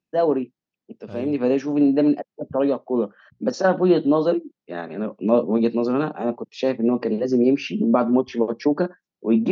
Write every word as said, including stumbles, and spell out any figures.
الدوري. انت ايوه. فاهمني؟ فده اشوف ان ده من اسباب تراجع كولر. بس انا في وجهه نظري، يعني انا وجهه نظري انا انا كنت شايف ان هو كان لازم يمشي من بعد ماتش باتشوكا ويجي